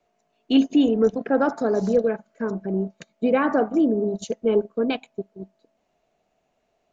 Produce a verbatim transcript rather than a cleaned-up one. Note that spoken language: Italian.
Il film fu prodotto dalla Biograph Company, girato a Greenwich nel Connecticut.